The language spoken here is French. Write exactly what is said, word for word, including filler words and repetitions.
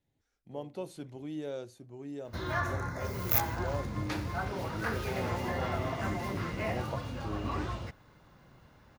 Mais en même temps, ce bruit, euh, ce bruit un peu bizarre qui passe autour de moi, je, je sais pas trop comment, comment partir de, de là.